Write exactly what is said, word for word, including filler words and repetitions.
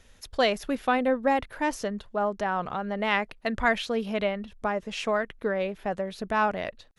its place we find a red crescent well down on the neck and partially hidden by the short gray feathers about it.